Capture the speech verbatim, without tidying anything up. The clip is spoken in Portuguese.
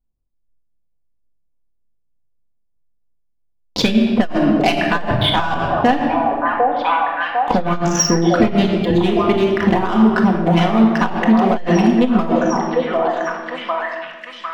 Então, é cachaça com açúcar, gengibre, cravo, canela, casca de laranja e limão.